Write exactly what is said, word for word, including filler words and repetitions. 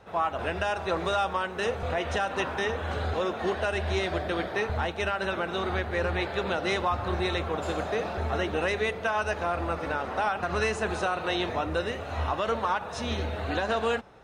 பாடம் இரண்டாயிரத்தி ஒன்பதாம் ஆண்டு கைச்சாத்திட்டு ஒரு கூட்டறிக்கையை விட்டுவிட்டு ஐக்கிய நாடுகள் மனித உரிமை பேரவைக்கும் அதே வாக்குறுதிகளை கொடுத்துவிட்டு அதை நிறைவேற்றாத காரணத்தினால்தான் சர்வதேச விசாரணையும் வந்தது. அவரும் ஆட்சி விலக வேண்டும்